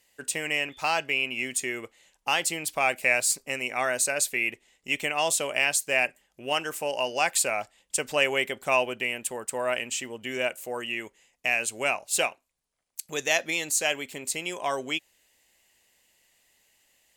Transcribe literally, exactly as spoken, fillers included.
For TuneIn, Podbean, YouTube, iTunes Podcasts, and the R S S feed. You can also ask that wonderful Alexa to play Wake Up Call with Dan Tortora, and she will do that for you as well. So, with that being said, we continue our week.